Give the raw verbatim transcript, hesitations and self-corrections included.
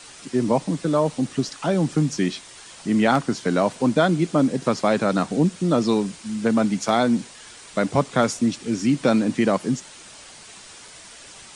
im Wochenverlauf und plus dreiundfünfzig im Jahresverlauf. Und dann geht man etwas weiter nach unten. Also wenn man die Zahlen beim Podcast nicht sieht, dann entweder auf Instagram